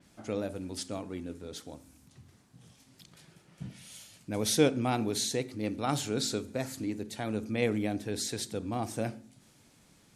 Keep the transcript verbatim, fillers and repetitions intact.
Chapter eleven, we'll start reading at verse one. Now a certain man was sick, named Lazarus, of Bethany, the town of Mary and her sister Martha.